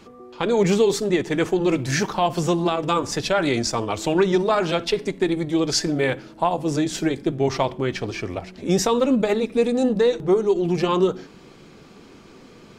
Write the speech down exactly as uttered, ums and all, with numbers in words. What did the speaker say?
Hani ucuz olsun diye telefonları düşük hafızalılardan seçer ya insanlar. Sonra yıllarca çektikleri videoları silmeye, hafızayı sürekli boşaltmaya çalışırlar. İnsanların belleklerinin de böyle olacağını